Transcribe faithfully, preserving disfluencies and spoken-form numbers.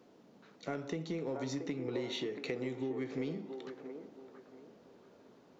I'm thinking of visiting Malaysia. Can you go with me?